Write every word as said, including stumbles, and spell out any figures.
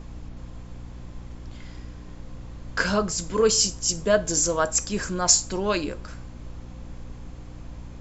как сбросить тебя до заводских настроек